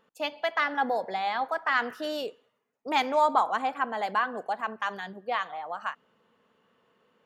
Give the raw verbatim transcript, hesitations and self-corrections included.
เช็คไปตามระบบแล้วก็ตามที่แมนนวลบอกว่าให้ทำอะไรบ้างหนูก็ทำตามนั้นทุกอย่างแล้วอะค่ะ